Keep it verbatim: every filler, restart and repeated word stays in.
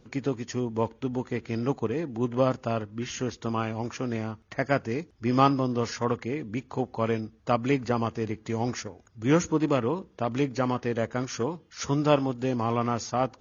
তর্কিত কিছু বক্তব্যকে কেন্দ্র করে বুধবার তার বিশ্ব ইজতেমায় অংশ নেয়া ঠেকাতে বিমানবন্দর সড়কে বিক্ষোভ করেন তাবলিগ জামাতের একটি অংশ। বৃহস্পতিবারও তাবলিগ জামাতের একাংশ সন্ধ্যার মধ্যে মাওলানা সাদ